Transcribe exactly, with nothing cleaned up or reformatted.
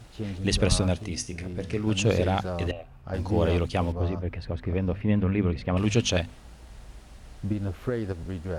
l'espressione artistica, perché Lucio era, ed è ancora, io lo chiamo così perché sto scrivendo, finendo un libro che si chiama Lucio c'è,